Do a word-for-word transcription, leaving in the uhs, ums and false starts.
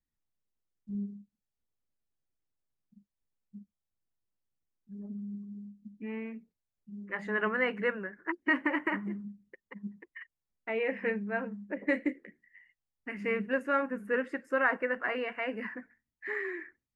مم. عشان ربنا يكرمنا. ايوه بالظبط. عشان الفلوس بقى ما تتصرفش بسرعة كده في اي حاجة.